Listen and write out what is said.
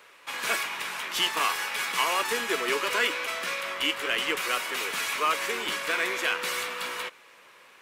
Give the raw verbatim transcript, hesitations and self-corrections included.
キーパー慌てんでもよかたい。いくら意欲があっても枠にいかないんじゃ。